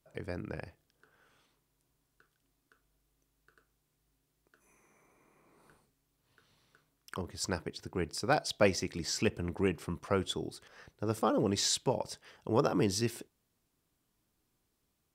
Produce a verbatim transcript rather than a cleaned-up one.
event there. Or we can snap it to the grid. So that's basically slip and grid from Pro Tools. Now the final one is spot. And what that means is if